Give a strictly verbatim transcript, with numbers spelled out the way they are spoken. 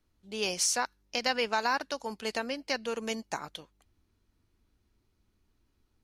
di essa ed aveva l'arto completamente addormentato.